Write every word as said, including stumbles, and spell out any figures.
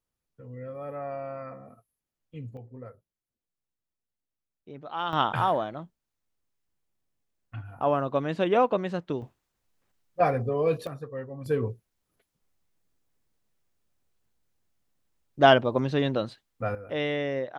Te voy a dar a impopular. Ajá, ah, bueno. Ajá. Ah, bueno, ¿comienzo yo o comienzas tú? Dale, te doy el chance para que comience vos. Dale, pues comienzo yo entonces. Dale, dale. Eh,